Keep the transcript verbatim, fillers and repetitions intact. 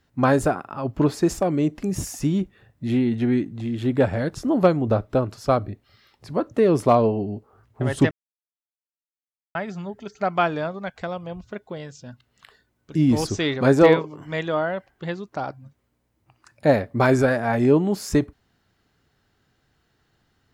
Mas a, a, o processamento em si de, de, de gigahertz não vai mudar tanto, sabe? Você vai ter os lá o... o vai su- ter mais núcleos trabalhando naquela mesma frequência. Isso. Ou seja, vai ter eu... melhor resultado. É, mas aí eu não sei...